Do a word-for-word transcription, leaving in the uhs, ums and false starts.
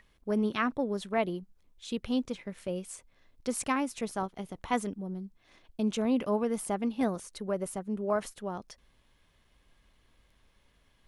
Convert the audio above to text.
When the apple was ready, she painted her face, disguised herself as a peasant woman, and journeyed over the seven hills to where the seven dwarfs dwelt.